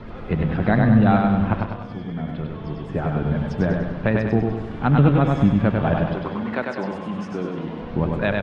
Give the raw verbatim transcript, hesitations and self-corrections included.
In den vergangenen Jahren hat das sogenannte soziale Netzwerk Facebook andere massiv verbreitete Kommunikationsdienste wie WhatsApp,